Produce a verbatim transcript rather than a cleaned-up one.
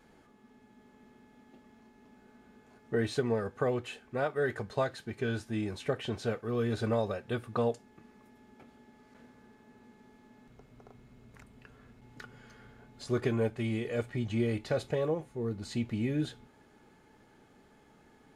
Very similar approach, not very complex because the instruction set really isn't all that difficult. It's looking at the F P G A test panel for the C P Us.